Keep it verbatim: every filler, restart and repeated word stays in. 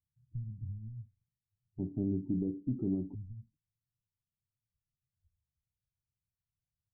Quand on était battu comme un cosaque.